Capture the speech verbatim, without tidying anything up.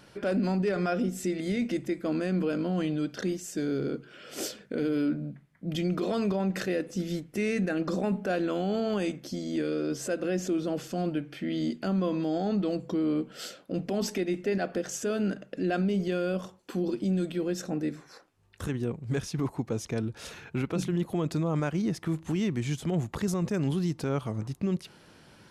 Pas demandé à Marie Cellier, qui était quand même vraiment une autrice euh, euh, d'une grande, grande créativité, d'un grand talent et qui euh, s'adresse aux enfants depuis un moment. Donc, euh, on pense qu'elle était la personne la meilleure pour inaugurer ce rendez-vous. Très bien, merci beaucoup Pascal. Je passe le micro maintenant à Marie. Est-ce que vous pourriez eh justement vous présenter à nos auditeurs ? Dites-nous un petit